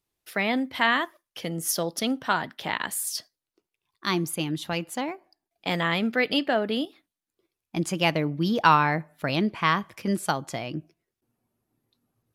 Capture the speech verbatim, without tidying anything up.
Fran Path Consulting Podcast. I'm Sam Schweitzer. And I'm Brittany Bodie. And together we are Fran Path Consulting.